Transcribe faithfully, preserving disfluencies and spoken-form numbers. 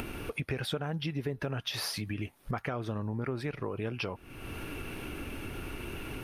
I personaggi diventano accessibili, ma causano numerosi errori al gioco.